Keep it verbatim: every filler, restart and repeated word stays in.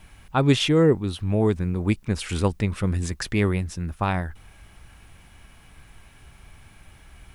I was sure it was more than the weakness resulting from his experience in the fire.